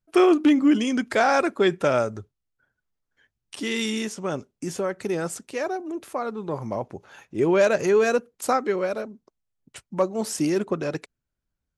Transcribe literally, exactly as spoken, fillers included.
Estamos engolindo o cara, coitado. Que isso, mano? Isso é uma criança que era muito fora do normal, pô. Eu era, eu era, sabe, eu era tipo, bagunceiro quando eu era